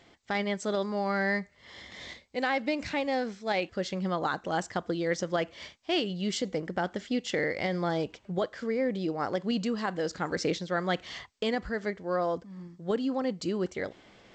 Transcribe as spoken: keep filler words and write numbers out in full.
finance a little more. And I've been kind of like pushing him a lot the last couple of years of like, hey, you should think about the future and like, what career do you want? Like we do have those conversations where I'm like, in a perfect world, mm. what do you want to do with your life?